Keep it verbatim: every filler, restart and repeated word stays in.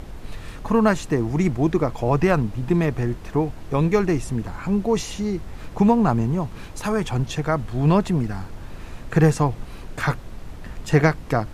코로나 시대 우리 모두가 거대한 믿음의 벨트로 연결되어 있습니다. 한 곳이 구멍나면요, 사회 전체가 무너집니다. 그래서 각 제각각